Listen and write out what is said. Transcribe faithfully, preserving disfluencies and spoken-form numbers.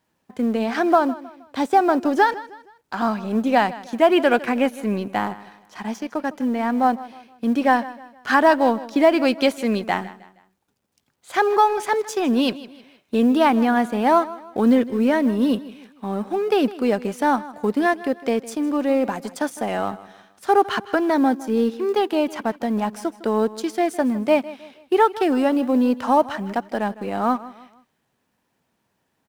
같은데 한번 다시 한번 도전? 아, 앤디가 기다리도록 하겠습니다. 잘하실 것 같은데 한번 앤디가 바라고 기다리고 있겠습니다. 삼공삼칠 님, 앤디 안녕하세요. 오늘 우연히 어, 홍대 입구역에서 고등학교 때 친구를 마주쳤어요. 서로 바쁜 나머지 힘들게 잡았던 약속도 취소했었는데 이렇게 우연히 보니 더 반갑더라고요.